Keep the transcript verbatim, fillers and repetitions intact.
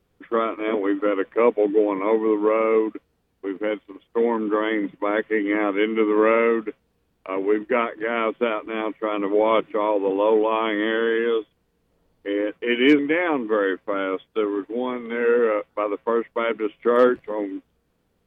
Right now, we've had a couple going over the road. We've had some storm drains backing out into the road. Uh, we've got guys out now trying to watch all the low-lying areas. It, it isn't down very fast. There was one there uh, by the First Baptist Church on